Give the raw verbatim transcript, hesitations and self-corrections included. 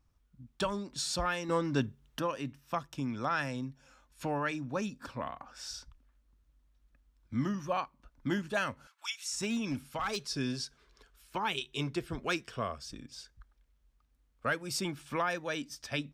don't sign on the dotted fucking line for a weight class. Move up, move down. We've seen fighters fight in different weight classes, right? We've seen flyweights take